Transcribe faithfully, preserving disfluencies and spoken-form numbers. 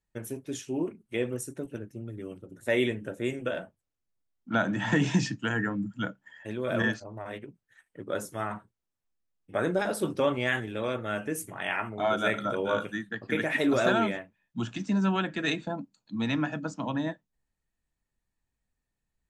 من ست شهور جايبة ستة وتلاتين مليون. طب متخيل انت فين بقى؟ لا دي حقيقة شكلها جامدة، لا. حلوة قوي، ماشي. حرام عليك. يبقى اسمعها. وبعدين بقى سلطان يعني اللي هو ما تسمع يا عم اه لا ومزاج لا، ده ده دي ده كده كده. حلوة اصل قوي انا يعني. مشكلتي، انا زي ما بقول لك كده، ايه فاهم، منين ما احب اسمع اغنيه